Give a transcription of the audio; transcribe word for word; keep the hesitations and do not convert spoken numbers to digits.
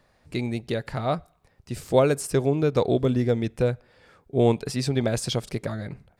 gegen den G A K, die vorletzte Runde der Oberliga Mitte und es ist um die Meisterschaft gegangen.